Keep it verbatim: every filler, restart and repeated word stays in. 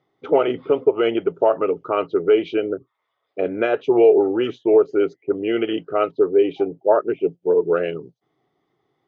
twenty, Pennsylvania Department of Conservation and Natural Resources Community Conservation Partnership Programs.